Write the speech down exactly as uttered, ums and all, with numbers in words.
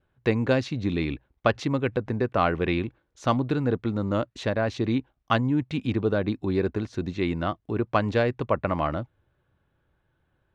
തെങ്കാശി ജില്ലയിൽ പശ്ചിമഘട്ടത്തിന്റെ താഴ്വരയിൽ സമുദ്രനിരപ്പിൽ നിന്ന് ശരാശരി അഞ്ഞൂറ്റി ഇരുപത് അടി ഉയരത്തിൽ സ്ഥിതി ചെയ്യുന്ന ഒരു പഞ്ചായത്ത് പട്ടണമാണ്